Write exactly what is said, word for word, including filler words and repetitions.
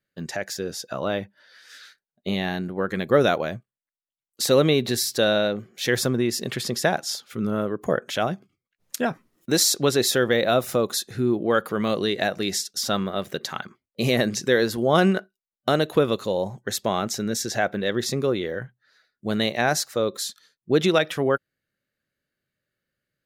in Texas, L A, and we're going to grow that way. So let me just uh, share some of these interesting stats from the report, shall I? Yeah. This was a survey of folks who work remotely at least some of the time. And there is one unequivocal response, and this has happened every single year, when they ask folks, would you like to work